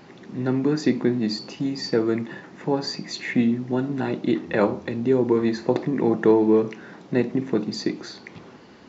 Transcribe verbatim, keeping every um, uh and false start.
Number sequence IS T seven four six three one nine eight L and Date of birth IS fourteen October nineteen forty six